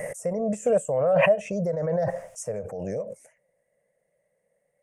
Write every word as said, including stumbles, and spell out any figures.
senin bir süre sonra her şeyi denemene sebep oluyor.